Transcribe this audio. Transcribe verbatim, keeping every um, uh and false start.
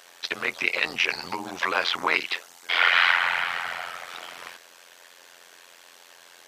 to make the engine move less weight.